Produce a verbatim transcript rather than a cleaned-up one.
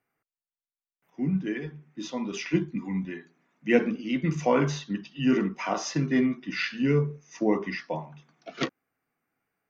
Hunde, besonders Schlittenhunde, werden ebenfalls mit ihrem passenden Geschirr vorgespannt.